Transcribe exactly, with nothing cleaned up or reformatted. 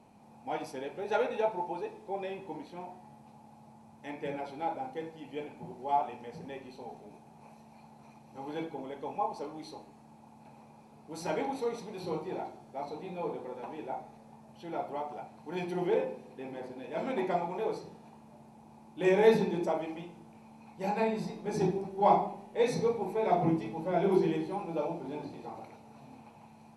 Moi, je serais prêt. J'avais déjà proposé qu'on ait une commission internationale dans laquelle ils viennent pour voir les mercenaires qui sont au Congo. Mais vous êtes Congolais comme moi, vous savez où ils sont. Vous savez où ils sont, il suffit de sortir là. La sortie nord de Brazzaville, là, sur la droite là. Vous les trouvez, les mercenaires. Il y a même des Camerounais aussi. Les régions de Tabimbi. Il y en a ici. Mais c'est pourquoi? Est-ce que pour faire la politique, pour faire aller aux élections, nous avons besoin de ces gens-là?